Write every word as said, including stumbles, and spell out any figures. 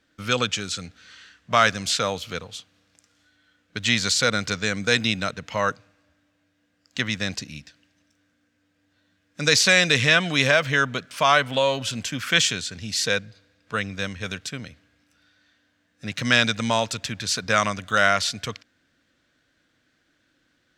villages and buy themselves victuals. But Jesus said unto them, They need not depart. Give ye then to eat. And they say unto him, We have here but five loaves and two fishes. And he said, Bring them hither to me. And he commanded the multitude to sit down on the grass, and took